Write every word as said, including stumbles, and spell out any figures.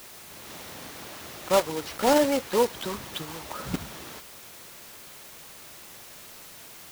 Каблучками тук-тук-тук.